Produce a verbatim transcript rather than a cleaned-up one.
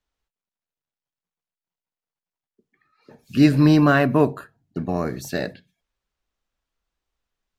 "Give me my book," the boy said.